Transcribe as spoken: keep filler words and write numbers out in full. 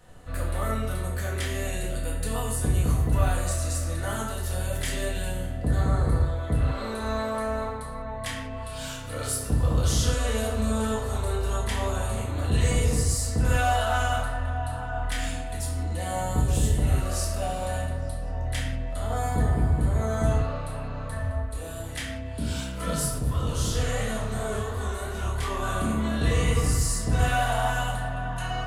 Команда мы карьере, готов за них упасть, если надо, то я в деле. Просто положи одну руку на другой и молись за себя, ведь меня уже не достать. Просто положи одну руку на другой и молись за себя.